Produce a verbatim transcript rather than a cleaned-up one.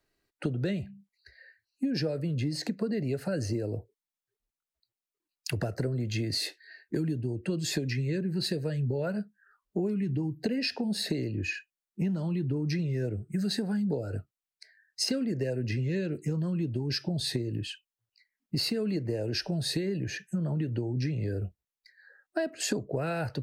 Tudo bem? E o jovem disse que poderia fazê-lo. O patrão lhe disse: eu lhe dou todo o seu dinheiro e você vai embora, ou eu lhe dou três conselhos e não lhe dou o dinheiro e você vai embora. Se eu lhe der o dinheiro, eu não lhe dou os conselhos. E se eu lhe der os conselhos, eu não lhe dou o dinheiro. Vai para o seu quarto,